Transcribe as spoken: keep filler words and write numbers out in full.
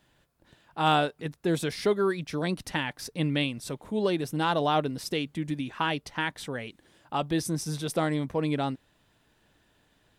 Uh, it, there's a sugary drink tax in Maine, so Kool-Aid is not allowed in the state due to the high tax rate. Uh, businesses just aren't even putting it on.